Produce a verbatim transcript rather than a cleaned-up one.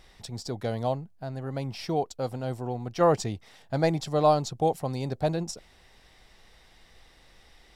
Still going on, and they remain short of an overall majority and may need to rely on support from the independents.